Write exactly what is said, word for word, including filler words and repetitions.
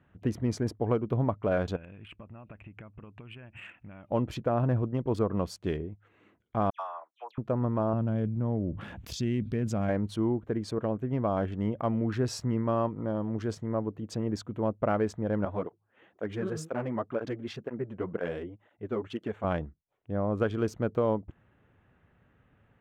teď myslím z pohledu toho makléře, špatná taktika, protože on přitáhne hodně pozornosti a potom tam má najednou tři, pět zájemců, kteří jsou relativně vážní a může s nima, může s nima o té ceně diskutovat právě směrem nahoru. Takže ze strany makléře, když je ten byt dobrý, je to určitě fajn. Jo, zažili jsme to